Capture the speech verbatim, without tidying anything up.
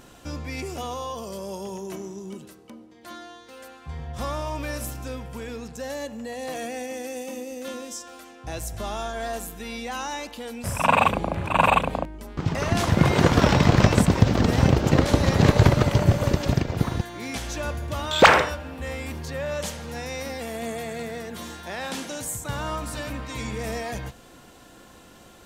Behold, home is the wilderness, as far as the eye can see. Every life is connected, each a part of nature's plan, and the sounds in the air